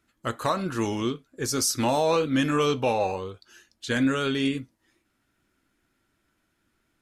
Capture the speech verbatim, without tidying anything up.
A chondrule is a small mineral ball, generally